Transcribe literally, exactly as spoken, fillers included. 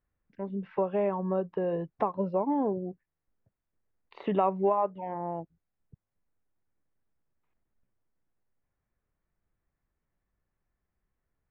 dans une forêt en mode euh, Tarzan ou tu la vois dans...